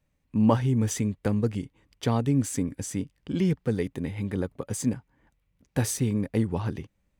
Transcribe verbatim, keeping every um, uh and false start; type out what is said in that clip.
ꯃꯍꯩ-ꯃꯁꯤꯡ ꯇꯝꯕꯒꯤ ꯆꯥꯗꯤꯡꯁꯤꯡ ꯑꯁꯤ ꯂꯦꯞꯄ ꯂꯩꯇꯅ ꯍꯦꯟꯒꯠꯂꯛꯄ ꯑꯁꯤꯅ ꯇꯁꯦꯡꯅ ꯑꯩ ꯋꯥꯍꯜꯂꯤ꯫